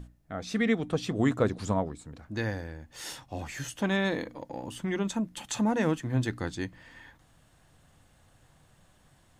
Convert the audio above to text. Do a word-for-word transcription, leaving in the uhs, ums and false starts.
십일 위부터 십오 위까지 구성하고 있습니다. 네, 어, 휴스턴의 어, 승률은 참 처참하네요. 지금 현재까지.